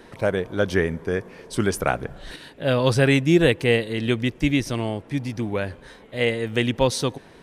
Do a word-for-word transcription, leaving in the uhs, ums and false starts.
portare la gente sulle strade. Eh, oserei dire che gli obiettivi sono più di due e ve li posso